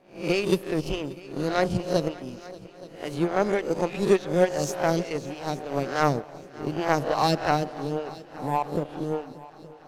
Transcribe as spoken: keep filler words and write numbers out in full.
age thirteen, in the nineteen seventies. As you remember, the computers weren't as fancy as we have them right now. We didn't have the iPad, no laptop, no